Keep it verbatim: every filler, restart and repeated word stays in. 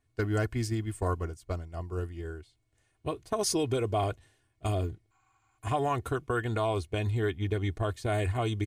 W I P Z before, but it's been a number of years. Well, tell us a little bit about uh, how long Kurt Bergendahl has been here at U W Parkside, how you